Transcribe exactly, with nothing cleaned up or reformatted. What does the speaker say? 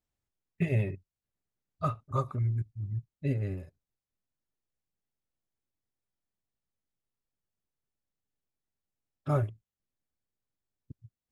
ええ。あ、学部ですね。ええ。はい。